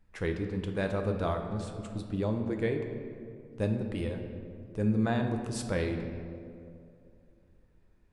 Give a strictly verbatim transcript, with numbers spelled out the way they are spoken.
traded into that other darkness which was beyond the gate, then the bier, then the man with the spade.